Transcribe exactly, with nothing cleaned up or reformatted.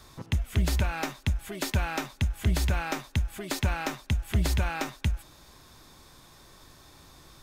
Freestyle, freestyle, freestyle, freestyle, freestyle.